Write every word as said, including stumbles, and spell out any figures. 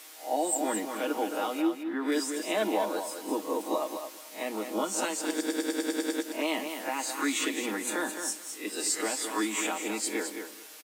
All for an incredible value, your wrists and wallets will go glove. And with one size and fast free shipping and returns, it's a stress-free shopping experience.